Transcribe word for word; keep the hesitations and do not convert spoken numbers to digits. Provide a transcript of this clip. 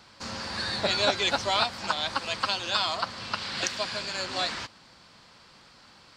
And then I get a craft knife and I cut it out. It's like I'm gonna like